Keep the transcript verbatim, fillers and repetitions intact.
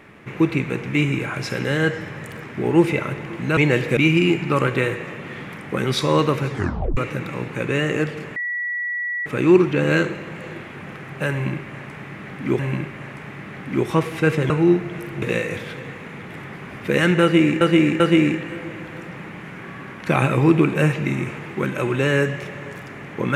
كتبت به حسنات ورفعت من به درجات، وإن صادفت كبيرة أو كبائر فيرجى أن يخفف له كبائر. فينبغي تعهد الأهل والأولاد